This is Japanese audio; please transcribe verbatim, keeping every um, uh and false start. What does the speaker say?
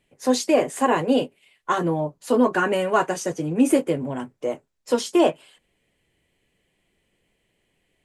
そしてさらに、あの、その画面を私たちに見せてもらって、そして、